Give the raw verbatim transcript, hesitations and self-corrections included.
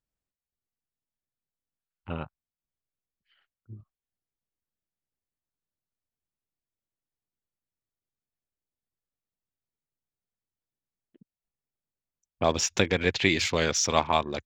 ها. اه بس انت جريت ريقي شوية الصراحة، قال لك